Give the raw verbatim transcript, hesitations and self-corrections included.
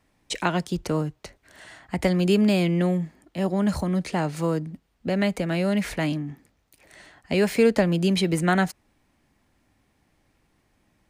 שאר הכיתות. התלמידים נהנו, הראו נכונות לעבוד. באמת, הם היו נפלאים. היו אפילו תלמידים שבזמן